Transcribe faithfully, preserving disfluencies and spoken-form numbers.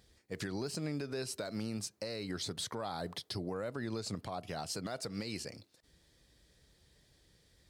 If you're listening to this, that means A, you're subscribed to wherever you listen to podcasts, and that's amazing.